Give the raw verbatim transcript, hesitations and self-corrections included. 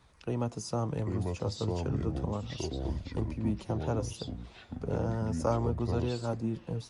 قیمت سهم امروز چهارصد و چهل و دو تومان هست. ان پی وی کمتر است. سرمایه گذاری قدیر